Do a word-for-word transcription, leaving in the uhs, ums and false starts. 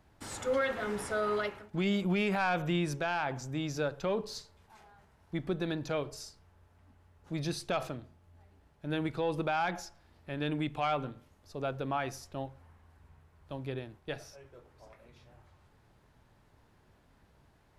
Store them so like... We, we have these bags, these uh, totes. We put them in totes. We just stuff them. And then we close the bags, and then we pile them so that the mice don't, don't get in. Yes?